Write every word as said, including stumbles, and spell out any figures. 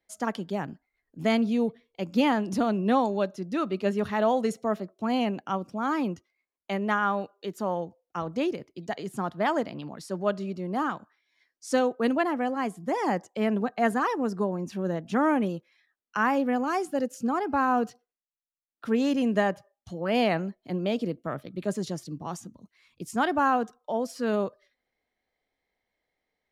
stuck again. Then you, again, don't know what to do because you had all this perfect plan outlined and now it's all outdated. It, it's not valid anymore. So what do you do now? So when, when I realized that, and w- as I was going through that journey, I realized that it's not about creating that plan and making it perfect because it's just impossible. It's not about also